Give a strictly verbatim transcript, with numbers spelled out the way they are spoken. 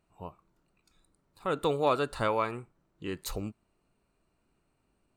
哇，他的动画在台湾也重